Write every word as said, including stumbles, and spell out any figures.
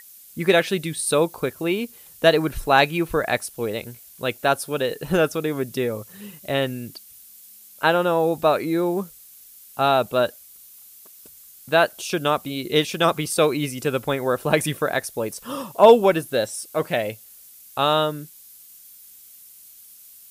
you could actually do so quickly that it would flag you for exploiting. Like, that's what it that's what it would do. And I don't know about you, uh, but that should not be, it should not be so easy to the point where it flags you for exploits. Oh, what is this? Okay. Um,